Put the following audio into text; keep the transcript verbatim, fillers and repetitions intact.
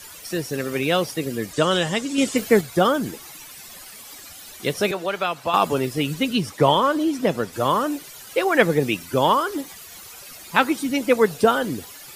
and everybody else thinking they're done. And how can you think they're done? It's like, what about Bob when he said, you think he's gone? He's never gone. They were never going to be gone. How could you think they were done?